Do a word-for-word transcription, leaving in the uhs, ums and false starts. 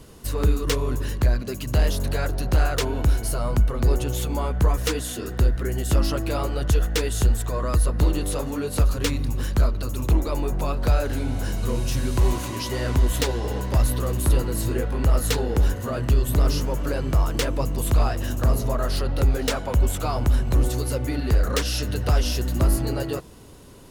свою роль, когда кидаешь ты карты Таро. Саунд проглотит всю мою профессию. Ты принесешь океан этих песен. Скоро забудется в улицах ритм, когда друг друга мы покорим. Громче любовь, нежнее музло, построим стены свирепым назло. В радиус нашего плена не подпускай, разворошит меня по кускам. Грусть в изобилии рыщет и тащит, нас не найдет.